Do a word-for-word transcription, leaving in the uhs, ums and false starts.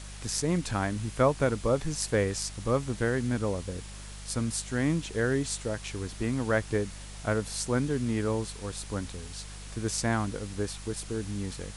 At the same time, he felt that above his face, above the very middle of it, some strange airy structure was being erected out of slender needles or splinters, to the sound of this whispered music.